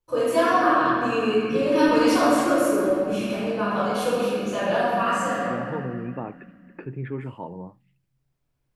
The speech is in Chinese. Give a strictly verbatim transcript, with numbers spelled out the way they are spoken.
回家啦，你因为他回去上厕所，你赶紧把房间收拾一下，不要让他发现了。然后呢，你们把客客厅收拾好了吗？